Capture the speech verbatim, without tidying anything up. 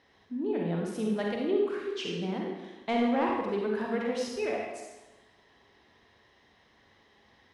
Miriam seemed like a new creature then, and rapidly recovered her spirits.